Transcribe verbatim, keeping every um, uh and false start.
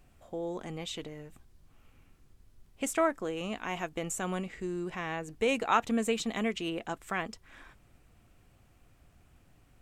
poll initiative. Historically, I have been someone who has big optimization energy up front.